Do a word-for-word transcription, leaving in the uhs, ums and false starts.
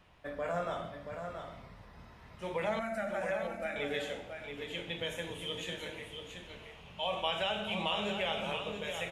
बढ़ाना बढ़ाना जो बढ़ाना चाहता है होता है निवेशक, निवेशक अपने पैसे को सुरक्षित रखे सुरक्षित रखे और बाजार की मांग के आधार पर पैसे